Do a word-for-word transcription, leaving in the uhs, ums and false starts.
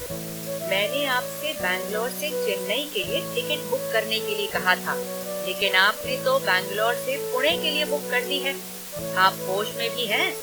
मैंने आपसे बैंगलोर से चेन्नई के लिए टिकट बुक करने के लिए कहा था, लेकिन आपने तो बैंगलोर से पुणे के लिए बुक कर दी है। आप होश में भी हैं?